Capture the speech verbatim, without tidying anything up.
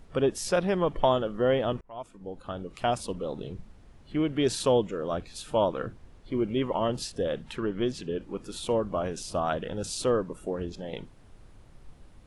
but it set him upon a very unprofitable kind of castle building. He would be a soldier like his father. He would leave Arnstead to revisit it with the sword by his side and a sir before his name.